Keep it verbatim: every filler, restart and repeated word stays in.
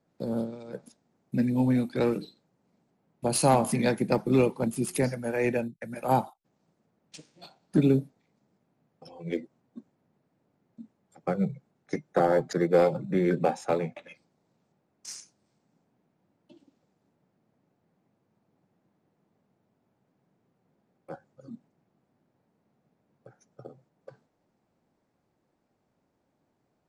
uh, dan ngomongin ke basal sehingga kita perlu lakukan C T scan, M R I dan M R A. Itu dulu. Oh, gitu. Apa kita curiga di basal ini?